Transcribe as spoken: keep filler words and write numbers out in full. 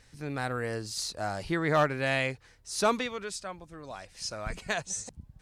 The matter is, uh, here we are today. Some people just stumble through life, so I guess